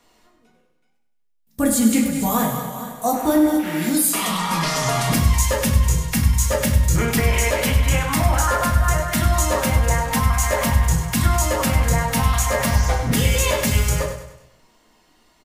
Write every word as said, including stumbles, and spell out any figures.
Presented by Open Music.